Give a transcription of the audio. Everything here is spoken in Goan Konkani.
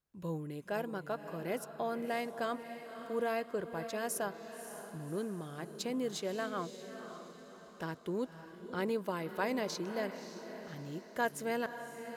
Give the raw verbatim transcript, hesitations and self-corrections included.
भोंवडेकार म्हाका खरेंच ऑनलायन काम पुराय करपाचें आसा म्हुणून मातशें निरशेलां हांव. तातूंत आनी वायफाय नाशिल्ल्यान आनीक कांचवेलां.